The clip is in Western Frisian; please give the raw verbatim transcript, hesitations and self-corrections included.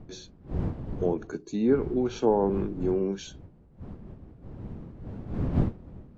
oant kertier oer sânen jûns.